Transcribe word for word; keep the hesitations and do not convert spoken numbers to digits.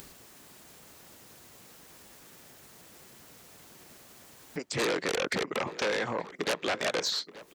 Ok, ok, ok, bro. Te dejo ir a planear eso.